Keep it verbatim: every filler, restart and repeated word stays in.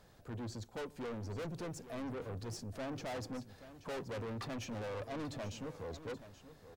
produces, quote, feelings of impotence, anger, or disenfranchisement, quote, whether intentional or unintentional, close quote.